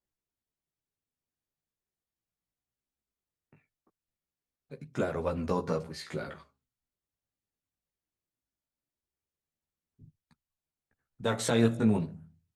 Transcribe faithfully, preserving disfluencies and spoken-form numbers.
Claro, bandota, pues claro. Dark Side of the Moon.